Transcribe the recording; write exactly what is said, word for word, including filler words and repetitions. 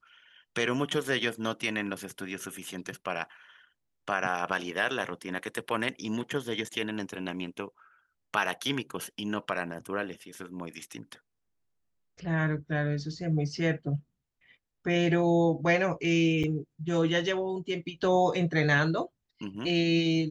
pero muchos de ellos no tienen los estudios suficientes para, para validar la rutina que te ponen y muchos de ellos tienen entrenamiento para químicos y no para naturales, y eso es muy distinto. Claro, claro, eso sí es muy cierto. Pero bueno, eh, yo ya llevo un tiempito entrenando. Ujú. Eh,